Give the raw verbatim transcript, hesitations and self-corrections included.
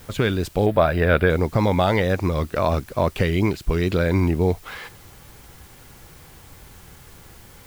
aktuelle sprogbarriere der. Nu kommer mange af dem og, og, og kan engelsk på et eller andet niveau.